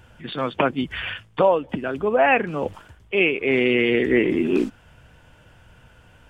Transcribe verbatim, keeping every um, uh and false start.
che sono stati tolti dal governo e eh,